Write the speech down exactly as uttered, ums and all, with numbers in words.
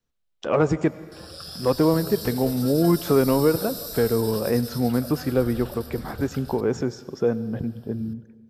Ahora sí que no te voy a mentir, tengo mucho de no verla, pero en su momento sí la vi yo creo que más de cinco veces, o sea, en, en- en